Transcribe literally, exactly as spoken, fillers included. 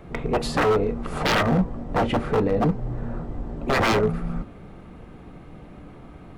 it's a form that you fill in. Either